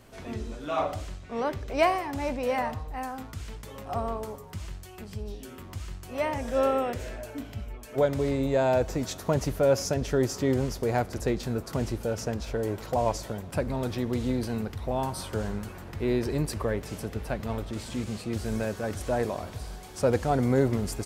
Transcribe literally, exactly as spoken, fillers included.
Mm. Luck. Luck? Yeah, maybe, yeah. L O G. Yeah, good. When we uh, teach twenty-first century students, we have to teach in the twenty-first century classroom. Technology we use in the classroom is integrated to the technology students use in their day-to-day lives. So the kind of movements the